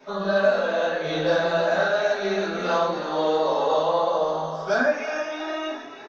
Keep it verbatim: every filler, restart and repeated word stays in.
لا إله إلا الله.